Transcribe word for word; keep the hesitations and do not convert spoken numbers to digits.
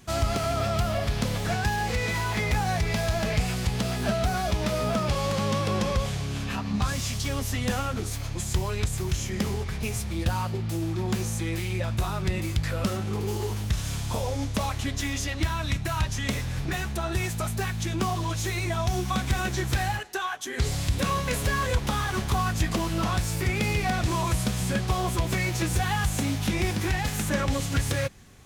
Há mais de quinze anos o sonho surgiu, inspirado por um seriado americano. Com um toque de genialidade, mentalistas, tecnologia, uma grande verdade. Do mistério para o código nós viemos, ser bons ouvintes é assim que crescemos.